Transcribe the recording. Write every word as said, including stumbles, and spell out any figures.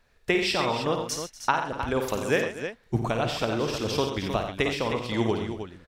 תשע עונות עד לפלייאוף הזה, הוא קלה שלוש שלשות בלבד, תשע עונות יורוליג.